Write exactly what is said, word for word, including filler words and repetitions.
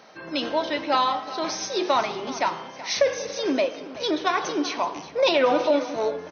民国水漂受西方的影响，设计精美，印刷精巧，内容丰富。